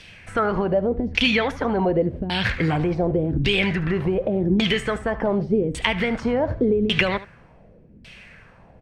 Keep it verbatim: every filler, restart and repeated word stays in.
cent euros d'avantage client sur nos modèles phares. La légendaire B M W R mille deux cent cinquante G S Adventure, l'élégant